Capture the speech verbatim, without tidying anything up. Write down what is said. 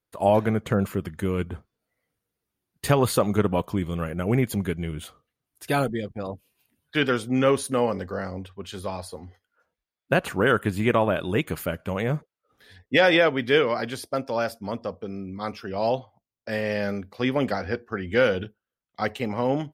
It's all going to turn for the good. Tell us something good about Cleveland right now. We need some good news. It's got to be uphill. Dude, there's no snow on the ground, which is awesome. That's rare because you get all that lake effect, don't you? Yeah, yeah, we do. I just spent the last month up in Montreal, and Cleveland got hit pretty good. I came home.